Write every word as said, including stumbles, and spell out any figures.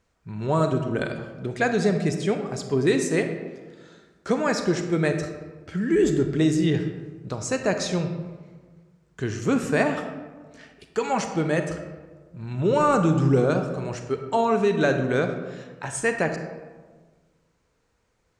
Moins de douleur. Donc la deuxième question à se poser, c'est comment est-ce que je peux mettre plus de plaisir dans cette action que je veux faire et comment je peux mettre moins de douleur, comment je peux enlever de la douleur à cette action.